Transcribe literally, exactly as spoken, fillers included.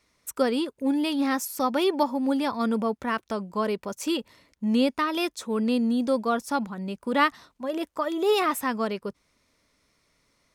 गरी उनले यहाँ सबै बहुमूल्य अनुभव प्राप्त गरेपछि नेताले छोड्ने निधो गर्छ भन्ने कुरा मैले कहिल्यै आशा गरेको